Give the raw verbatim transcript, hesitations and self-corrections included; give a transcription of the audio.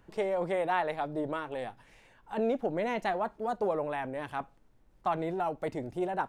โอเคโอเคได้เลยครับดีมากเลยอ่ะอันนี้ผมไม่แน่ใจว่าว่าตัวโรงแรมเนี่ยครับตอนนี้เราไปถึงที่ระดับ